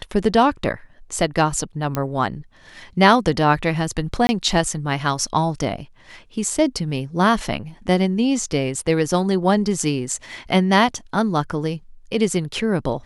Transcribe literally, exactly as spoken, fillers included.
for the doctor," said gossip number one. "Now the doctor has been playing chess in my house all day. He said to me, laughing, that in these days there is only one disease, and that, unluckily, it is incurable.